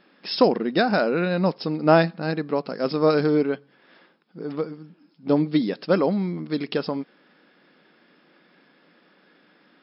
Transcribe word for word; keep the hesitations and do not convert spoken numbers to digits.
Sorga här är något som, nej, nej det är bra tack. Alltså hur, de vet väl om vilka som